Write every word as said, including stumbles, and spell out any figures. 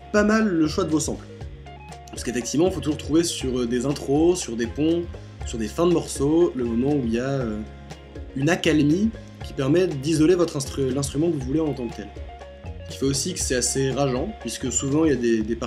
pas mal le choix de vos samples. Parce qu'effectivement, il faut toujours trouver sur des intros, sur des ponts, sur des fins de morceaux, le moment où il y a euh, une accalmie qui permet d'isoler votre instru- l'instrument que vous voulez en tant que tel. Ce qui fait aussi que c'est assez rageant, puisque souvent il y a des, des